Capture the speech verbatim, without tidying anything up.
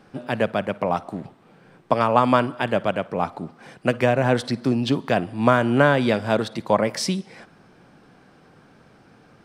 ada pada pelaku. Pengalaman ada pada pelaku. Negara harus ditunjukkan mana yang harus dikoreksi,